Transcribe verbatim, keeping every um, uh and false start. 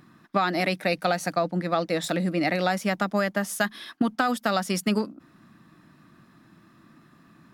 vaan eri kreikkalaisissa kaupunkivaltioissa oli hyvin erilaisia tapoja tässä. Mutta taustalla siis niin kuin